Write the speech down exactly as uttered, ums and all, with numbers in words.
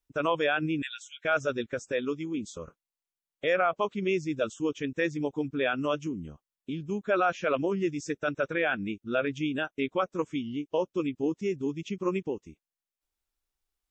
novantanove anni nella sua casa del castello di Windsor. Era a pochi mesi dal suo centesimo compleanno a giugno. Il duca lascia la moglie di settantatré anni, la regina, e quattro figli, otto nipoti e dodici pronipoti.